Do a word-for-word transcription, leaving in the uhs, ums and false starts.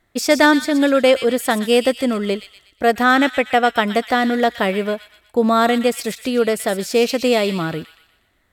വിശദാംശങ്ങളുടെ ഒരു സങ്കേതത്തിനുള്ളിൽ പ്രധാനപ്പെട്ടവ കണ്ടെത്താനുള്ള കഴിവ് കുമാറിന്റെ സൃഷ്ടിയുടെ സവിശേഷതയായി മാറി.